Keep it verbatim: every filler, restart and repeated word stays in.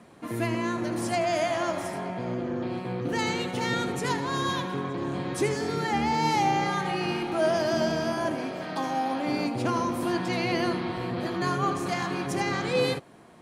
found themselves, they can talk to anybody, only confident and non-savvy daddy.